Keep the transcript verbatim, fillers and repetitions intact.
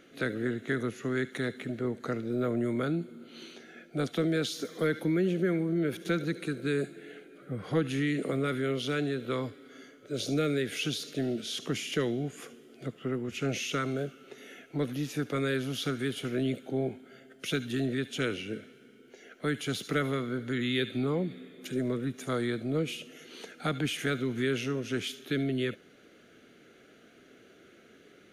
tak wielkiego człowieka, jakim był kardynał Newman. Natomiast o ekumenizmie mówimy wtedy, kiedy chodzi o nawiązanie do znanej wszystkim z kościołów, do których uczęszczamy, modlitwy Pana Jezusa w wieczorniku w przeddzień wieczerzy. Ojcze, sprawa, by byli jedno, czyli modlitwa o jedność, aby świat uwierzył, żeś Ty mnie